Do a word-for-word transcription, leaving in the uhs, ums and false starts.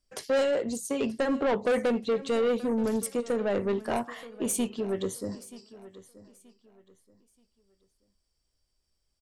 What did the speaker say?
पे जिससे एकदम प्रॉपर टेम्परेचर है ह्यूमंस के सर्वाइवल का, इसी की वजह से।